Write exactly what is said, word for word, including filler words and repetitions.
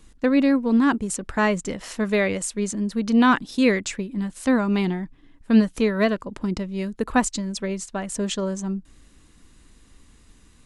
The reader will not be surprised if, for various reasons, we do not here treat in a thorough manner, from the theoretical point of view, the questions raised by socialism.